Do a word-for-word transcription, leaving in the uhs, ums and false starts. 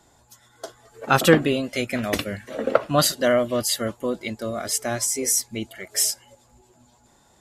After being taken over, most of the robots were put into a stasis matrix.